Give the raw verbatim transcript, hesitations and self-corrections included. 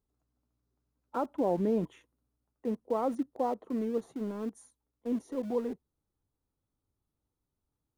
Atualmente, tem quase quatro mil assinantes em seu boletim.